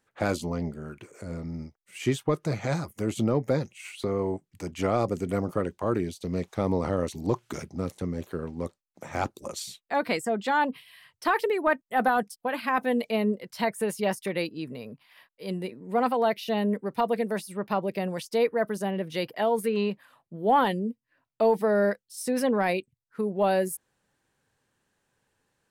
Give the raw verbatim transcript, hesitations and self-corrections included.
has lingered, and she's what they have. There's no bench. So the job of the Democratic Party is to make Kamala Harris look good, not to make her look hapless. Okay, so John, talk to me what about what happened in Texas yesterday evening. In the runoff election, Republican versus Republican, where State Representative Jake Ellzey won over Susan Wright, who was